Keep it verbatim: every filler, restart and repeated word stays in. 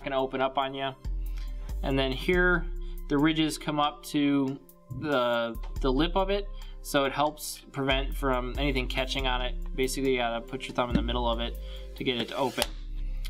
gonna open up on you. And then here, the ridges come up to the, the lip of it, so it helps prevent from anything catching on it. Basically, you gotta put your thumb in the middle of it to get it to open.